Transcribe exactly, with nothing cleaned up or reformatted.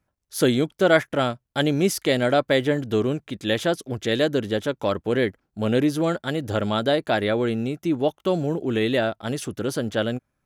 संयुक्त राष्ट्रां आनी miss Canada pageant धरून कितल्याशाच उंचेल्या दर्ज्याच्या कॉर्पोरेट, मनरिजवण आनी धर्मादाय कार्यावळींनी ती वक्तो म्हूण उलयल्या आनी सूत्रसंचालन केलें.